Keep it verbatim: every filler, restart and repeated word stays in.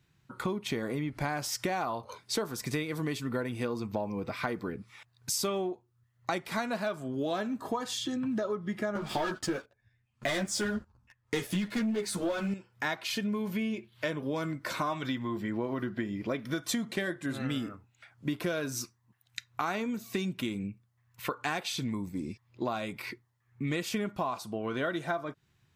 co-chair, Amy Pascal, surfaced containing information regarding Hill's involvement with the hybrid. So I kind of have one question that would be kind of hard to answer. If you can mix one action movie and one comedy movie, what would it be? Like, the two characters mm. meet. Because I'm thinking for action movie, like Mission Impossible, where they already have like